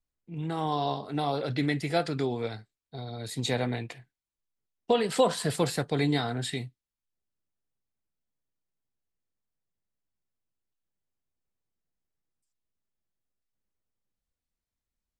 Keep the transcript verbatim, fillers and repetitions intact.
No, no, ho dimenticato dove, eh, sinceramente. Poli- forse, forse a Polignano, sì.